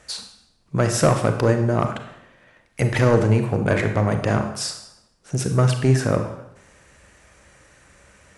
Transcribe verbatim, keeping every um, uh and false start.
Myself I blame not, impelled in equal measure by my doubts, since it must be so.